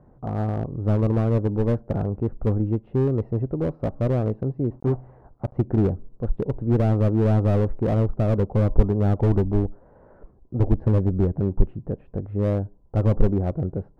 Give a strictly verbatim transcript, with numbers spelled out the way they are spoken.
a vzal normálně webové stránky v prohlížeči, myslím, že to bylo Safari, ale nejsem si jistý, a cykluje. Prostě otvírá, zavírá záložky a neustále dokola pod nějakou dobu, dokud se nevybije ten počítač. Takže takhle probíhá ten test.